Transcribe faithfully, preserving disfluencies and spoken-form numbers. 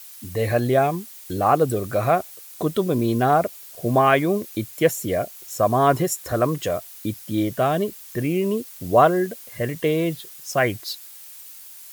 देहल्यां लालदुर्गः, कुतुब्मीनार्, हुमायूँ इत्यस्य समाधिस्थलं च इत्येतानि त्रीणि वर्ल्ड् हेरिटेज् सैट्स्